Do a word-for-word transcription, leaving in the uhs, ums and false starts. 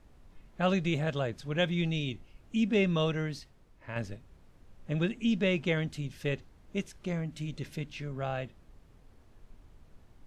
L E D headlights, whatever you need, eBay Motors has it. And with eBay Guaranteed Fit, it's guaranteed to fit your ride.